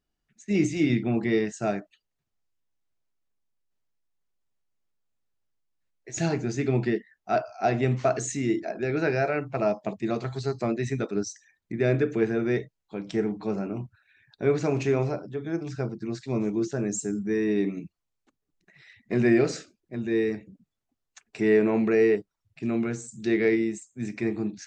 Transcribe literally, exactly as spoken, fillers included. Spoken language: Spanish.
Sí, sí, como que, exacto. Exacto, sí, como que a- alguien, pa- sí, de algo se agarran para partir a otras cosas totalmente distintas, pero es, idealmente puede ser de cualquier cosa, ¿no? A mí me gusta mucho, digamos, a- yo creo que de los capítulos que más me gustan es el de, el de Dios, el de que un hombre, que un hombre llega y s- dice que, encon-